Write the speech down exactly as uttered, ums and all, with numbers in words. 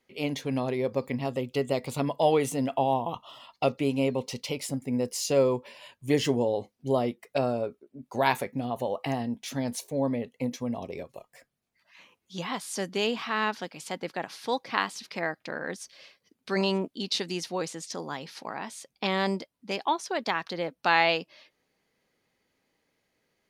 into an audiobook and how they did that, because I'm always in awe of being able to take something that's so visual, like a graphic novel, and transform it into an audiobook. Yes. So they have, like I said, they've got a full cast of characters bringing each of these voices to life for us. And they also adapted it by